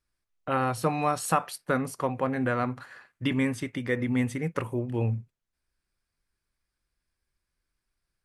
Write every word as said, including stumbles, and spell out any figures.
uh, semua substance komponen dalam dimensi tiga dimensi ini terhubung.